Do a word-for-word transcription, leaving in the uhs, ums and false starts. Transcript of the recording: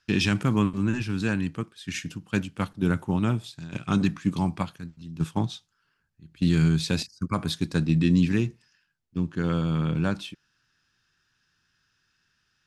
J'ai j'ai un peu abandonné, je faisais à l'époque parce que je suis tout près du parc de la Courneuve, c'est un des plus grands parcs d'Île-de-France. Et puis euh, c'est assez sympa parce que tu as des dénivelés. Donc euh, là, tu